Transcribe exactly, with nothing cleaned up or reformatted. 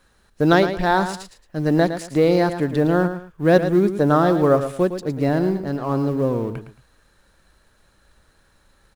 The night passed, and the next day after dinner, Red Ruth and I were afoot again and on the road.